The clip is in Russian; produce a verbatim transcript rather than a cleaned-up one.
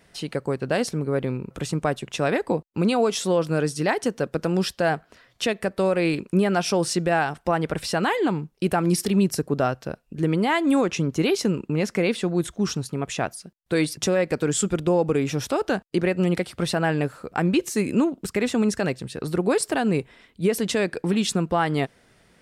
какой-то, да, если мы говорим про симпатию к человеку, мне очень сложно разделять это, потому что человек, который не нашел себя в плане профессиональном и там не стремится куда-то, для меня не очень интересен, мне, скорее всего, будет скучно с ним общаться. То есть человек, который супер добрый, еще что-то, и при этом у него никаких профессиональных амбиций, ну, скорее всего, мы не сконнектимся. С другой стороны, если человек в личном плане